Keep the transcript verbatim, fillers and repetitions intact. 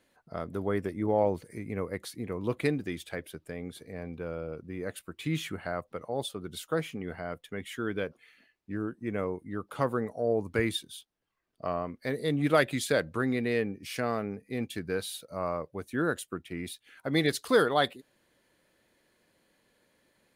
uh, the way that you all, you know, ex, you know, look into these types of things, and uh, the expertise you have, but also the discretion you have to make sure that you're, you know, you're covering all the bases. Um, and, and you, like you said, bringing in Sean into this uh, with your expertise. I mean, it's clear, like,